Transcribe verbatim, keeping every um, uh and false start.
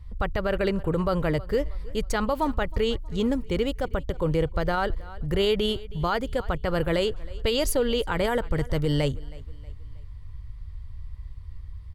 பட்டவர்களின் குடும்பங்களுக்கு இச்சம்பவம் பற்றி இன்னும் தெரிவிக்கப்பட்டுக் கொண்டிருப்பதால் கிரேடி பாதிக்கப்பட்டவர்களை பெயர் சொல்லி அடையாளப்படுத்தவில்லை.